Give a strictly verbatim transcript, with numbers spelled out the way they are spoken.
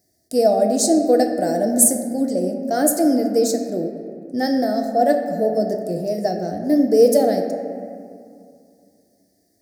ಗೆ ಆಡಿಷನ್ ಕೊಡೋಕ್ಕೆ ಪ್ರಾರಂಭಿಸಿದ ಕೂಡಲೇ ಕಾಸ್ಟಿಂಗ್ ನಿರ್ದೇಶಕರು ನನ್ನ ಹೊರಗೆ ಹೋಗೋದಕ್ಕೆ ಹೇಳಿದಾಗ ನಂಗೆ ಬೇಜಾರಾಯಿತು.